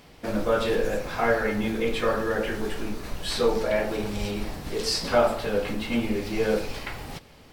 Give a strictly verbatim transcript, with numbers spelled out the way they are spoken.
In the budget, uh, hire a new H R director, which we so badly need. It's tough to continue to give